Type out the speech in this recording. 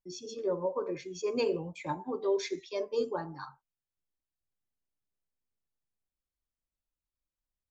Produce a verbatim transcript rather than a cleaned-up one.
信息流或者是一些内容全部都是偏悲观的。